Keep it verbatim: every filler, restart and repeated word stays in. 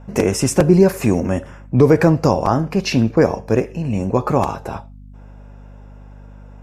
Si stabilì a Fiume, dove cantò anche cinque opere in lingua croata.